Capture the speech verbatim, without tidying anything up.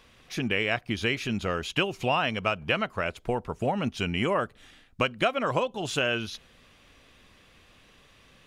Day, accusations are still flying about Democrats' poor performance in New York, but Governor Hochul says